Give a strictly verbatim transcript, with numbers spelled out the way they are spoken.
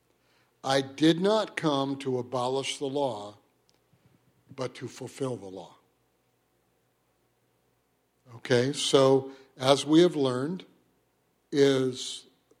I did not come to abolish the law, but to fulfill the law. Okay, so as we have learned, is